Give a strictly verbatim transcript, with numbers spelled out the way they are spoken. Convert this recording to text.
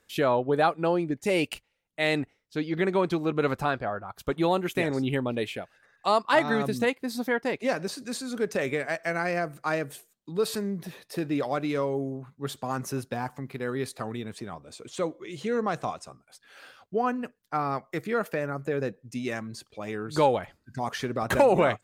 show without knowing the take. And so you're going to go into a little bit of a time paradox, but you'll understand yes. when you hear Monday's show. Um, I agree um, with this take. This is a fair take. Yeah, this is this is a good take. And I have I have listened to the audio responses back from Kadarius Toney, and I've seen all this. So here are my thoughts on this. One, uh, if you're a fan out there that D Ms players, go away. To talk shit about them. Go away.